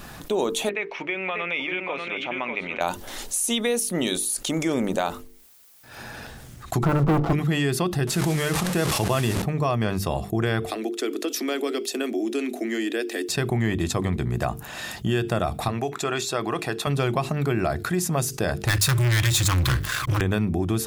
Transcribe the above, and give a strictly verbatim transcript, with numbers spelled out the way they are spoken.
또 최대 구백만 원에 이를 것으로 전망됩니다. 씨비에스 뉴스 김규웅입니다. 국회는 또 본회의에서 대체 공휴일 확대 법안이 통과하면서 올해 광복절부터 주말과 겹치는 모든 공휴일에 대체 공휴일이 적용됩니다. 이에 따라 광복절을 시작으로 개천절과 한글날, 크리스마스 때 대체 공휴일이 지정돼 올해는 모두